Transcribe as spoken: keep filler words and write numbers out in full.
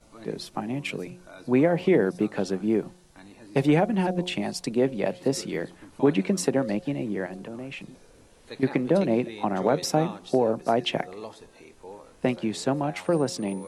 financially. We are here because of you. If you haven't had the chance to give yet this year, would you consider making a year-end donation? You can donate on our website or by check. Thank you so much for listening.